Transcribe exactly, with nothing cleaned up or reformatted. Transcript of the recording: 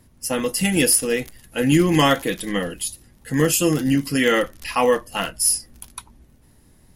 Simultaneously, a new market emerged: commercial nuclear power plants.